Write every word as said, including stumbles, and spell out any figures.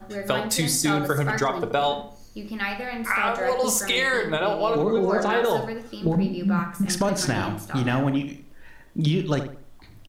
We're Felt too soon for him to drop the belt. You can either install I'm a little scared and I don't want to move or title over the theme preview box. Six months now, you know, when you, you like,